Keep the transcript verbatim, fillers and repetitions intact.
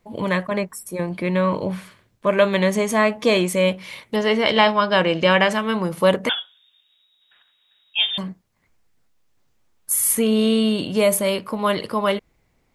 una conexión que uno, uf, por lo menos esa que dice, no sé, si la de Juan Gabriel de Abrázame muy fuerte. Sí, y ese como el, como el